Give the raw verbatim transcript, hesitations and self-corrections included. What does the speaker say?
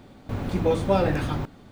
คีย์บอร์ดว่าอะไรนะครับ